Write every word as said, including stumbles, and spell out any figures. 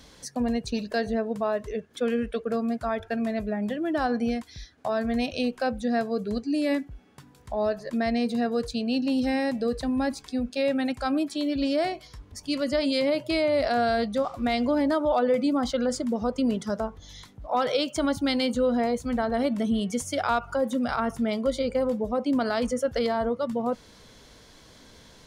इसको मैंने छील कर जो है वो बाहर छोटे छोटे टुकड़ों में काट कर मैंने ब्लेंडर में डाल दिया है। और मैंने एक कप जो है वो दूध लिया है और मैंने जो है वो चीनी ली है दो चम्मच, क्योंकि मैंने कम ही चीनी ली है। इसकी वजह यह है कि जो मैंगो है ना वो ऑलरेडी माशाल्लाह से बहुत ही मीठा था। और एक चम्मच मैंने जो है इसमें डाला है दही, जिससे आपका जो आज मैंगो शेक है वो बहुत ही मलाई जैसा तैयार होगा। बहुत